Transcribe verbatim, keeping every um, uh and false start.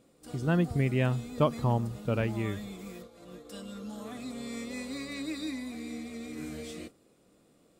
islamic media dot com dot a u.